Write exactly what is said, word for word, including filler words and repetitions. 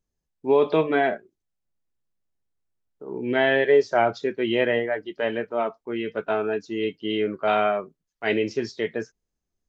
वो तो मैं तो मेरे हिसाब से तो ये रहेगा कि पहले तो आपको ये पता होना चाहिए कि उनका फाइनेंशियल स्टेटस